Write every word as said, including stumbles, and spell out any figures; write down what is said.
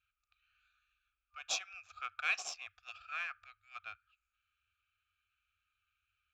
почему в хакассии плохая погода